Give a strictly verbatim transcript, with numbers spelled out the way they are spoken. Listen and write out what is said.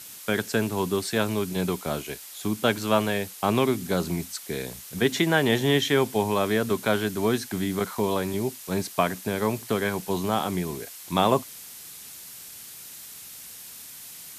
percent ho dosiahnuť nedokáže. Sú tzv. Anorgazmické. Väčšina nežnejšieho pohlavia dokáže dôjsť k vyvrcholeniu len s partnerom, ktorého pozná a miluje. Málo